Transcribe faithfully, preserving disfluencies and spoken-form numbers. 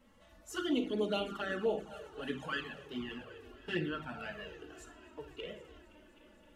すぐにこの段階を乗り越えるっていうふうには考えないでください。 OK？